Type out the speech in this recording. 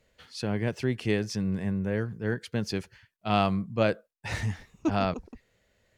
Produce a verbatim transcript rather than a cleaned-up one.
So I got three kids, and and they're they're expensive. Um, but uh,